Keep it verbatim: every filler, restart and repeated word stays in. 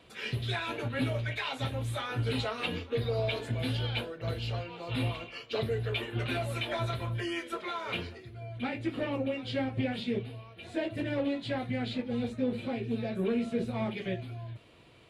Can't do without the cause of no sand to chant. The Lord's my shepherd, I shall not want. Jamaica reap the blessing cause I could feed the plan. Mighty Crown win championship. Sentinel win championship and you still fight with that racist argument.